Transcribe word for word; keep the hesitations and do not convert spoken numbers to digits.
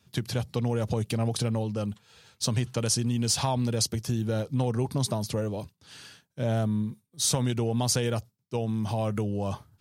typ trettonåriga pojkarna var också den åldern som hittades i Nynäshamn respektive norrort någonstans tror jag det var. Um, som ju då, man säger att de har då